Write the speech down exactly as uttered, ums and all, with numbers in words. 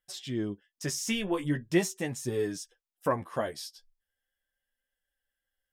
you to see what your distance is from Christ.